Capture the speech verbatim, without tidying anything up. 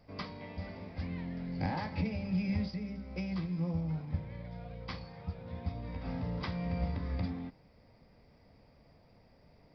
I can't use it anymore.